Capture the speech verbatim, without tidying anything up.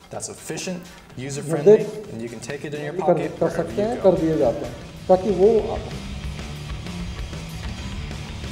That's efficient, user-friendly, and you can take it in your pocket wherever you go.